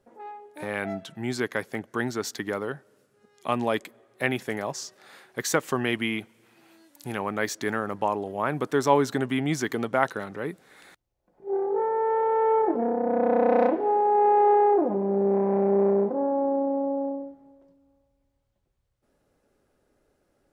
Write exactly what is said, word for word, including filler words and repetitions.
And music, I think, brings us together, unlike anything else, except for maybe, you know, a nice dinner and a bottle of wine, but there's always going to be music in the background, right?